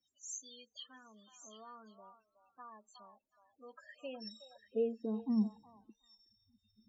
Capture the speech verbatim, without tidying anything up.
She turned around, but looked him in the eye.